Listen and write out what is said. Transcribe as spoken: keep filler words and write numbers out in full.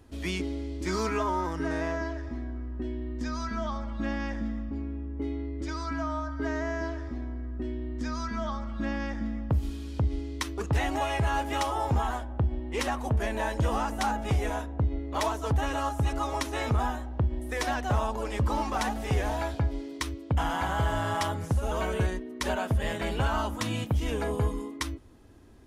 Be too lonely, too lonely, too lonely, too lonely. Utengwa inavyouma, ila kupenda njo hasa pia. Mawazo tele usiku mzima, sina tawa kunikumbatia. I'm sorry that I fell in love with you.